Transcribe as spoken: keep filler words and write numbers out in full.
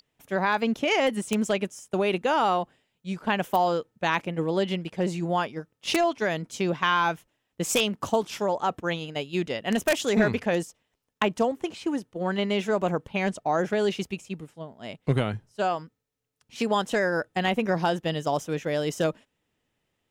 after having kids, it seems like it's the way to go. You kind of fall back into religion because you want your children to have the same cultural upbringing that you did. And especially her, hmm. because I don't think she was born in Israel, but her parents are Israeli. She speaks Hebrew fluently. Okay. So she wants her, and I think her husband is also Israeli. So